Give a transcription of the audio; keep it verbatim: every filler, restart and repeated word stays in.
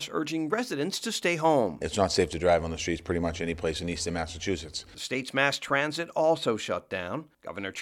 urging residents to stay home. It's not safe to drive on the streets pretty much any place in eastern Massachusetts. The state's mass transit also shut down. Governor